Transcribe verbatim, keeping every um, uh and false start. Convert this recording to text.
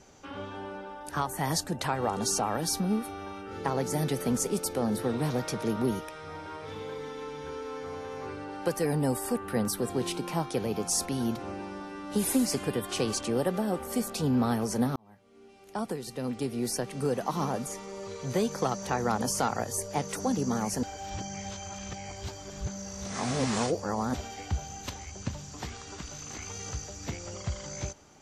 How fast could Tyrannosaurus move? Alexander thinks its bones were relatively weak. But there are no footprints with which to calculate its speed. He thinks it could have chased you at about fifteen miles an hour. Others don't give you such good odds. They clock Tyrannosaurus at twenty miles an hour. Oh, no, Erwan.